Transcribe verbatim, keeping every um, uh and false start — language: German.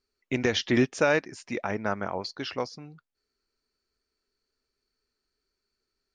In der Stillzeit ist die Einnahme ausgeschlossen.